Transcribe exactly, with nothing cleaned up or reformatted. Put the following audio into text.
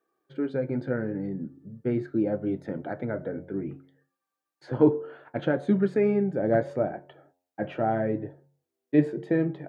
first or second turn in basically every attempt. I think I've done three. So I tried Super Saiyans, I got slapped. I tried this attempt,